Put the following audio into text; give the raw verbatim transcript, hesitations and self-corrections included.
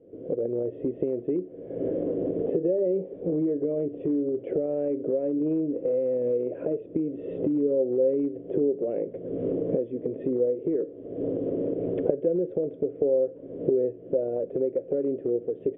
of N Y C C N C. Today we are going to try grinding a high-speed steel lathe tool blank, as you can see right here. I've done this once before with uh, to make a threading tool for sixty